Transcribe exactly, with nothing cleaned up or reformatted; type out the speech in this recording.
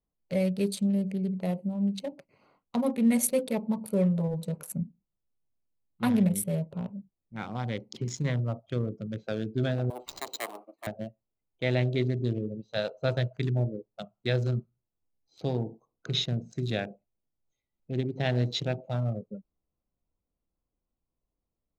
Eee, geçimle ilgili bir derdin olmayacak ama bir meslek yapmak zorunda olacaksın. Hangi Yani, mesleği yapardın? ya, var ya, kesin emlakçı olurdum mesela. Böyle dümenden ofis açardım bir tane. Gelen gelir de böyle mesela zaten klimalı ortam. Yazın soğuk, kışın sıcak. Böyle bir tane de çırak falan alırdım.